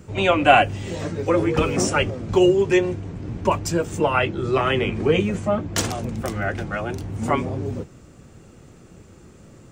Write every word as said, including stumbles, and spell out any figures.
Me on that. What have we got inside? Golden butterfly lining. Where are you from? Um, from American, Maryland. From